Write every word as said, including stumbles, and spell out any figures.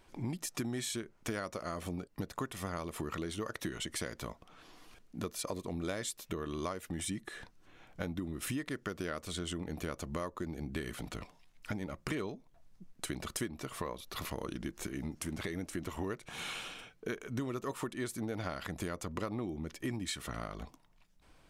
niet te missen theateravonden met korte verhalen voorgelezen door acteurs, ik zei het al. Dat is altijd omlijst door live muziek en doen we vier keer per theaterseizoen in Theater Bouwkunde in Deventer. En in april twintig twintig, voor als het geval je dit in twintig eenentwintig hoort, uh, doen we dat ook voor het eerst in Den Haag in Theater Branoel met Indische verhalen.